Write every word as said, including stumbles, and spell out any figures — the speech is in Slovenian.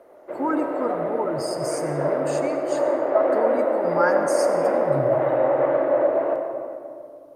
Kolikor bolj si se mi všeč, toliko manj si drugim.